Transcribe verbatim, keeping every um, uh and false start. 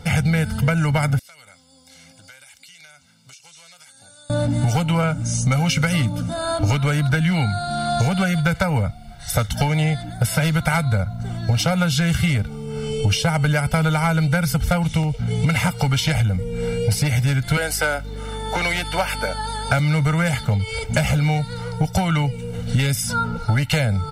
واحد مات قبل وبعد الثورة. البارح بكينا باش غدوة نضحكوا، وغدوة ماهوش بعيد، غدوة يبدأ اليوم، غدوة يبدأ توا. صدقوني الصعيب تعدى وإن شاء الله الجاي خير، والشعب اللي اعطى للعالم درس بثورته من حقه باش يحلم. نصيحتي للتوانسة كونوا يد واحدة، أمنوا برواحكم، احلموا وقولوا يس وي كان.